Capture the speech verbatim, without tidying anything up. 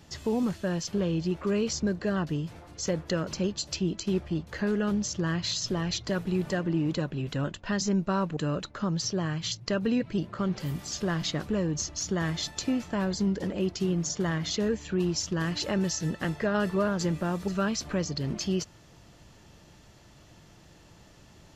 Former First Lady Grace Mugabe, said h t t p colon slash slash w w w dot pazimbabwe dot com slash w p content slash uploads slash two thousand eighteen slash oh three slash Emerson Mnangagwa Zimbabwe Vice President. He